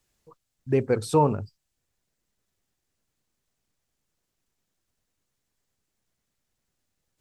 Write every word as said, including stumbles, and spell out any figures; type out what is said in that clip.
de personas.